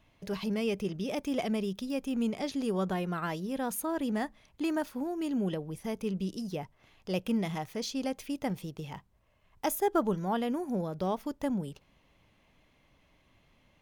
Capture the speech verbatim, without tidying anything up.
حماية البيئة الأمريكية من أجل وضع معايير صارمة لمفهوم الملوثات البيئية، لكنها فشلت في تنفيذها. السبب المعلن هو ضعف التمويل.